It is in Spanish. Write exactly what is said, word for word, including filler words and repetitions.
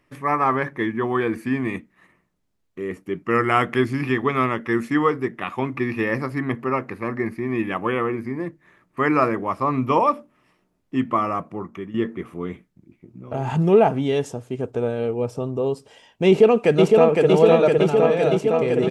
rara vez que yo voy al cine. Este, pero la que sí dije, bueno, la que sí voy de cajón, que dije, esa sí me espero a que salga en cine y la voy a ver en cine, fue la de Guasón dos y para la porquería que fue. Dije, no. Ah, no la vi esa, fíjate, la de Guasón dos. Me dijeron que no Dijeron estaba, que que no no valía estaba, la que pena dijeron que ver, dijeron que